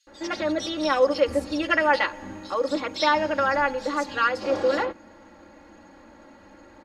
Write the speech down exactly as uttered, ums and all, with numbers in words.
කැමතියි මේ අවුරුදු එකසීයකට වඩා අවුරුදු හැත්තෑවකට වඩා නිදහස් රාජ්‍ය තුල